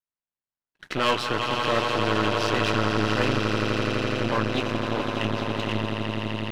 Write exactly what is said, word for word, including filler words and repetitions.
Closer to the realization of the brain, the more difficult things became.